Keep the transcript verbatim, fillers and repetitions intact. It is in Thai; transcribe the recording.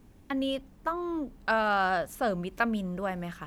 อันนี้ต้องเอ่อเสริมวิตามินด้วยไหมคะ